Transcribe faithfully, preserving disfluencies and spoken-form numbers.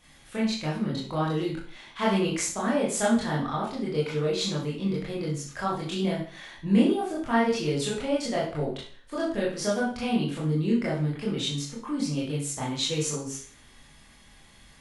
French government of Guadeloupe, having expired sometime after the declaration of the independence of Cartagena, many of the privateers repaired to that port for the purpose of obtaining from the new government commissions for cruising against Spanish vessels.